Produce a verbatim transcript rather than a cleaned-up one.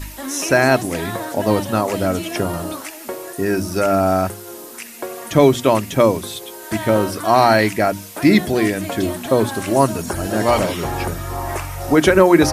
sadly, although it's not without its charms, is uh, Toast on Toast, because I got deeply into Toast of London, my next television show, which I know we discussed.